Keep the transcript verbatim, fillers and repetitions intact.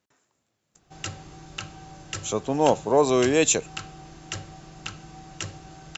шатунов розовый вечер.